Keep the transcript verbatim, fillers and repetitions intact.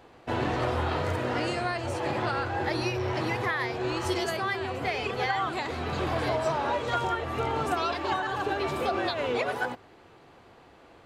Are you alright, sweetheart? Are you, are you okay? Are you Did you sign okay? your thing, yeah? Yeah. See, and